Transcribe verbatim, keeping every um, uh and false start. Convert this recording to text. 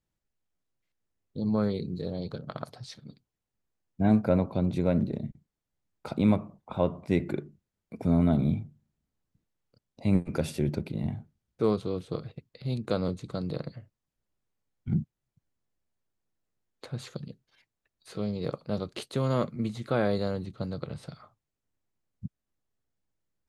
エモいんじゃないかな、確かに。なんかの感じがいいんでね。か今変わっていく。この何変化してるときね。そうそうそう。へ変化の時間だよね。うん。確かに。そういう意味では。なんか貴重な短い間の時間だからさ。